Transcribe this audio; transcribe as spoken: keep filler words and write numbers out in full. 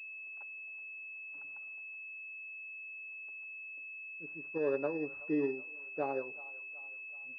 This is for an old school style